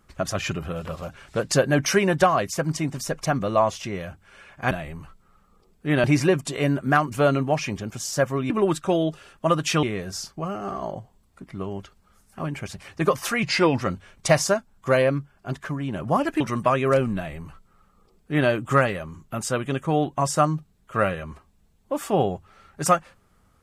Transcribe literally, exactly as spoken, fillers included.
Perhaps I should have heard of her. But uh, no, Trina died seventeenth of September last year. And name. You know, he's lived in Mount Vernon, Washington for several years. People always call one of the children years. Wow. Good Lord. How interesting. They've got three children. Tessa, Graham and Karina. Why do children by your own name? You know, Graham. And so we're going to call our son Graham. What for? It's like,